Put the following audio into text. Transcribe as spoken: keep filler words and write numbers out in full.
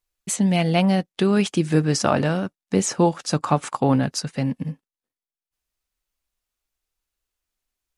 ein bisschen mehr Länge durch die Wirbelsäule bis hoch zur Kopfkrone zu finden.